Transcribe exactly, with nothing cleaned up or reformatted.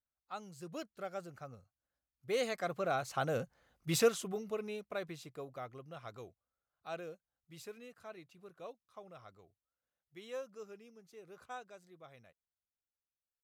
आं जोबोद रागा जोंखाङो! बे हेकारफोरा सानो बिसोर सुबुंफोरनि प्राइभेसिखौ गाग्लोबनो हागौ आरो बिसोरनि खारिथिफोरखौ खावनो हागौ। बेयो गोहोनि मोनसे रोखा गाज्रि बाहायनाय!